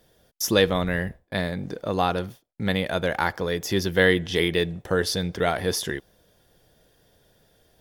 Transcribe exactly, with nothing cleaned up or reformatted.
slave owner and a lot of many other accolades. He was a very jaded person throughout history.